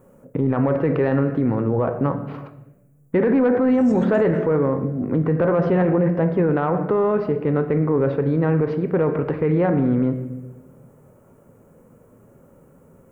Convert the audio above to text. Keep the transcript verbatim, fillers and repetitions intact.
Y la muerte queda en último lugar. No. Yo creo que igual podríamos usar el fuego. Intentar vaciar algún estanque de un auto, si es que no tengo gasolina o algo así, pero protegería mi, mi